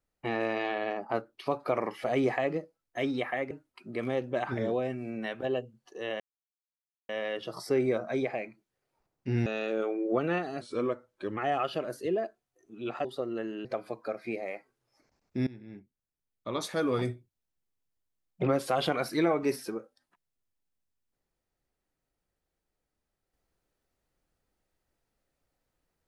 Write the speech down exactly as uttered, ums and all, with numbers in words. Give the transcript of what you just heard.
آه، هتفكر في اي حاجه، اي حاجه، جماد بقى، مم. حيوان، بلد، آه، شخصيه، اي حاجه. مم. آه، وانا اسالك معايا عشر اسئله لحد توصل للي انت مفكر فيها يعني. مم. خلاص، حلوة دي. بس عشر اسئله واجس بقى.